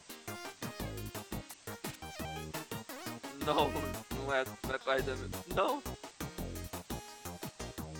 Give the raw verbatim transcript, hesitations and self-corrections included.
Não, não é, não é pai da minha... Não!